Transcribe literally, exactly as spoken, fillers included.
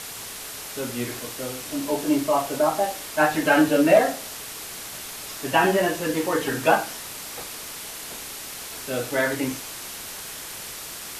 So beautiful. So some opening thoughts about that. That's your danjan there. The danjan, as I said before, it's your gut. So it's where everything's